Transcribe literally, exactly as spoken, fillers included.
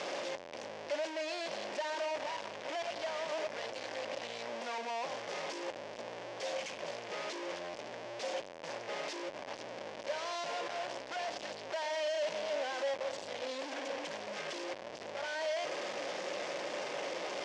It means I don't have to play your favorite game no more. You're the most precious thing I've ever seen. But I ain't